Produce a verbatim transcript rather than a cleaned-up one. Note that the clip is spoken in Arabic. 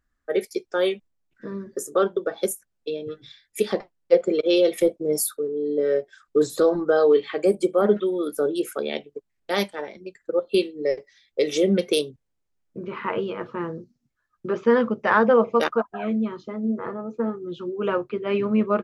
عرفتي التايم. مم. بس برضو بحس يعني في حاجات اللي هي الفتنس وال... والزومبا والحاجات دي برضو ظريفة، يعني بتشجعك على انك تروحي ال- الجيم تاني. دي حقيقة فعلا. بس انا كنت قاعدة بفكر، يعني عشان انا مثلا مشغولة وكده، يومي برضه